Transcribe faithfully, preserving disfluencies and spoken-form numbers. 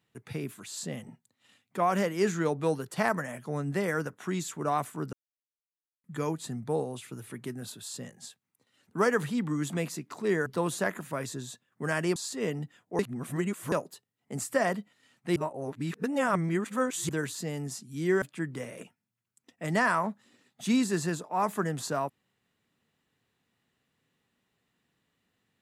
to pay for sin. God had Israel build a tabernacle, and there the priests would offer the goats and bulls for the forgiveness of sins. The writer of Hebrews makes it clear that those sacrifices were not able to sin or remedy guilt. Instead, they will be reverse their sins year after day. And now, Jesus has offered himself